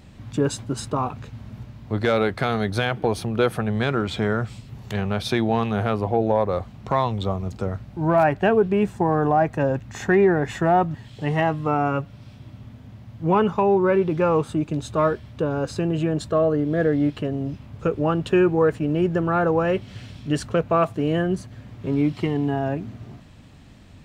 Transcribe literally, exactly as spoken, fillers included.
just the stock. We've got a kind of example of some different emitters here, and I see one that has a whole lot of prongs on it there. Right, that would be for like a tree or a shrub. They have uh, one hole ready to go, so you can start uh, as soon as you install the emitter, you can put one tube, or if you need them right away, just clip off the ends and you can uh,